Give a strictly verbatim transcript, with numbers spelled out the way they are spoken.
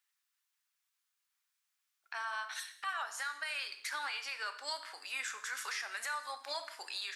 呃，它好像被称为这个波普艺术之父。什么叫做波普艺术？